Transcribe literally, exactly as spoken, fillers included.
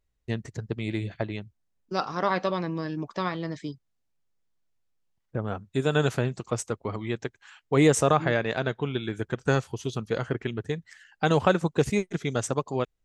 أنت تنتمي إليه حاليا؟ لا، هراعي طبعا الم- المجتمع اللي انا فيه. تمام، إذا أنا فهمت قصدك وهويتك. وهي صراحة يعني أنا كل اللي ذكرتها خصوصا في آخر كلمتين، أنا أخالف كثير فيما سبق.